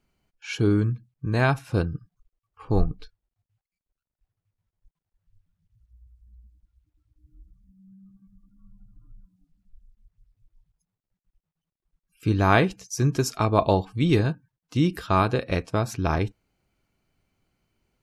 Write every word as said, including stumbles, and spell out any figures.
schön nerven. Punkt. Vielleicht sind es aber auch wir, die gerade etwas leicht